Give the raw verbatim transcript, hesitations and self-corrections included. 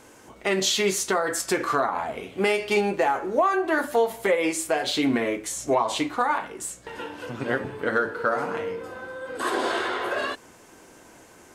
And she starts to cry, making that wonderful face that she makes while she cries. her, her cry.